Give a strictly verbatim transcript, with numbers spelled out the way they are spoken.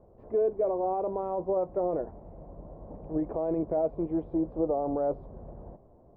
Good, got a lot of miles left on her. Reclining passenger seats with armrests.